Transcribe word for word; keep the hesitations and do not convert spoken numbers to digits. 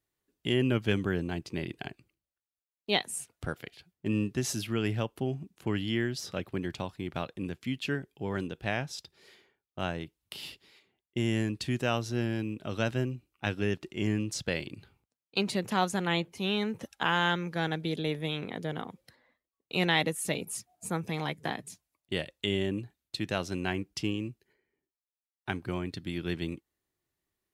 in November in nineteen eighty-nine. Yes. Perfect. And this is really helpful for years, like when you're talking about in the future or in the past. Like in two thousand eleven, I lived in Spain. In two thousand nineteen, I'm going to be living, I don't know, United States, something like that. Yeah. In two thousand nineteen, I'm going to be living